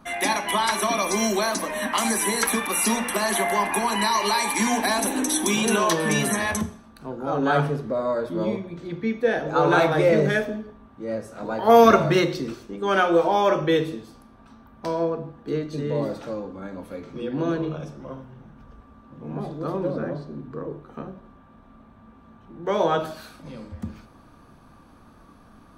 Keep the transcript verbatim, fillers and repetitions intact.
That applies all to whoever. I'm just here to pursue pleasure. Boy, I'm going out like you ever. Sweet Lord, please have me. I don't like his bars, bro. You, you peep that? I like, like yes. You have yes, I like all the bars. Bitches. He going out with all the bitches. All the bitches. His bars cold, but I ain't gonna fake it. Your money. Nice, bro. My thumb is actually broke, huh? Bro, I... Yeah, man.